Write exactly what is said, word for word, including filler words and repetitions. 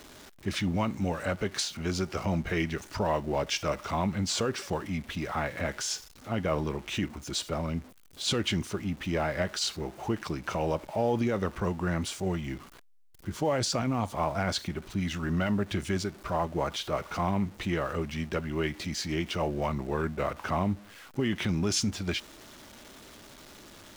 If you want more epics, visit the homepage of prog watch dot com and search for E P I X. I got a little cute with the spelling. Searching for E P I X will quickly call up all the other programs for you. Before I sign off, I'll ask you to please remember to visit prog watch dot com, P R O G W A T C H, all one word, dot com, where you can listen to the sh-